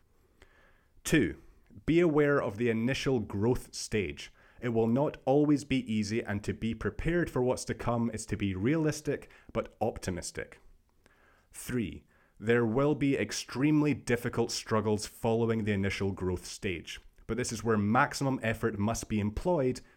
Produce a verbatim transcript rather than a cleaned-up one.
Two, be aware of the initial growth stage. It will not always be easy, and to be prepared for what's to come is to be realistic but optimistic. Three, there will be extremely difficult struggles following the initial growth stage, but this is where maximum effort must be employed